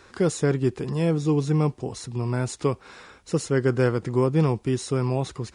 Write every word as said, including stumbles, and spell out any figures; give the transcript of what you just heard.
K. Sergij Tenjev zauzima posebno mesto. Sa svega devet godina upisuje Moskovski